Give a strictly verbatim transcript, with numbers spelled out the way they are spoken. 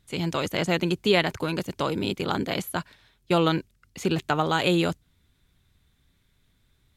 siihen toiseen. Ja sä jotenkin tiedät, kuinka se toimii tilanteissa, jolloin sille tavallaan ei ole